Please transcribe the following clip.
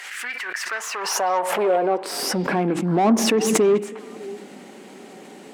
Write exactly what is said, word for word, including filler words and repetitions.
free to express yourself. We are not some kind of monster state.